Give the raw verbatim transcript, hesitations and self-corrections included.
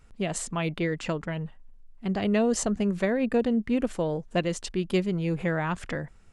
Yes, my dear children, and I know something very good and beautiful that is to be given you hereafter.